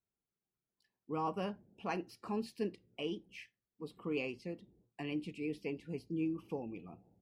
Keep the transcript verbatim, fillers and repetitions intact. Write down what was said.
Rather, Planck's constant "h" was created and introduced into his new formula.